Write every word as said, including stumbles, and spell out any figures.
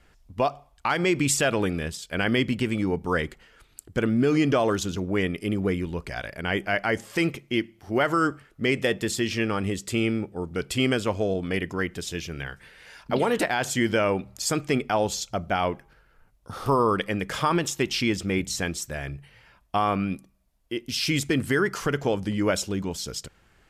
But I may be settling this, and I may be giving you a break, but a million dollars is a win any way you look at it. And I, I, I think it, whoever made that decision on his team, or the team as a whole, made a great decision there. Yeah. I wanted to ask you, though, something else about Heard and the comments that she has made since then. Um, it, she's been very critical of the U S legal system.